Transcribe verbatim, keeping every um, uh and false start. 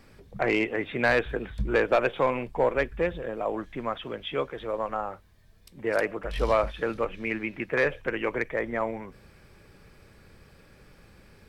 Així les dades són correctes. L'última subvenció que se va donar de la Diputació va ser el dos mil vint-i-tres, però jo crec que hi ha un,